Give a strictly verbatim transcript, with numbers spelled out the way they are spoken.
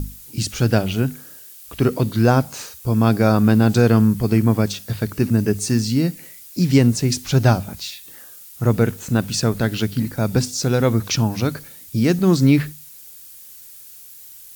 i sprzedaży, który od lat pomaga menadżerom podejmować efektywne decyzje i więcej sprzedawać. Robert napisał także kilka bestsellerowych książek i jedną z nich